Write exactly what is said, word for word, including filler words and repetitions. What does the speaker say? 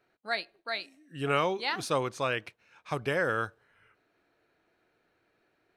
Right, right. You know? Yeah. So it's like, how dare